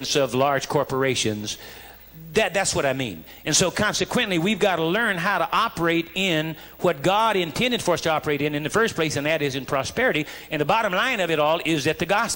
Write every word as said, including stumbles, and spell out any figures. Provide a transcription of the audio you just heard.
of large corporations. That, that's what I mean. And so consequently, we've got to learn how to operate in what God intended for us to operate in in the first place, and that is in prosperity. And the bottom line of it all is that the gospel